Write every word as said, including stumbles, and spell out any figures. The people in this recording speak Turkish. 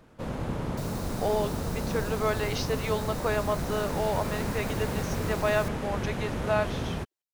O bir türlü böyle işleri yoluna koyamadı. O Amerika'ya gidebilsin diye bayağı bir borca girdiler.